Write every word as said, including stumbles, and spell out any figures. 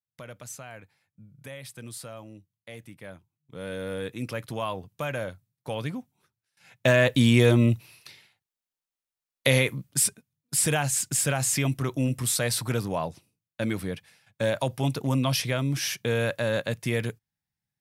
para passar desta noção ética, uh, intelectual para código, uh, e um, é, será, será sempre um processo gradual, a meu ver, uh, ao ponto onde nós chegamos uh, a, a ter